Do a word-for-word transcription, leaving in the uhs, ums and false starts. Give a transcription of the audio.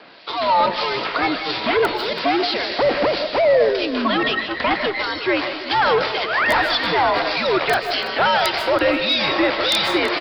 Called for an unforgettable adventure, including Professor Andre's nose and such. You just died for the easy breezy.